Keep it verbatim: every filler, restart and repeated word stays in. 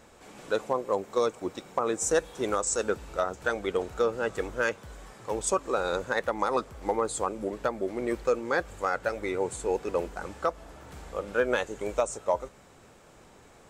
Để khoang động cơ của chiếc Palisade thì nó sẽ được uh, trang bị động cơ hai chấm hai, công suất là hai trăm mã lực, mô men xoắn bốn trăm bốn mươi niu tơn mét và trang bị hộp số tự động tám cấp. Ở trên này thì chúng ta sẽ có các